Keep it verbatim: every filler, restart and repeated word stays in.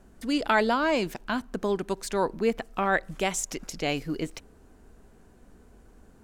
We are live at the Boulder Bookstore with our guest today, who is